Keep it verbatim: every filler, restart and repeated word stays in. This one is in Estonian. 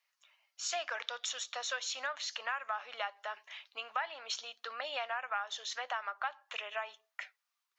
Seekord otsustas Ossinovski Narva hüljata ning valimisliitu Meie Narva asus vedama Katri Raik.